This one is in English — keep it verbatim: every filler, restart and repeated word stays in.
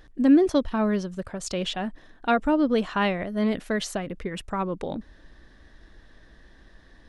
The mental powers of the crustacea are probably higher than at first sight appears probable.